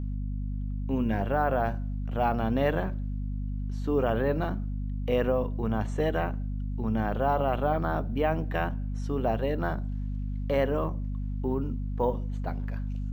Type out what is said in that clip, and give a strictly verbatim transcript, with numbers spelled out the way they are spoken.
Una rara rananera, su rena, ero una sera, una rara rana bianca, sulla rena, ero un po' stanca.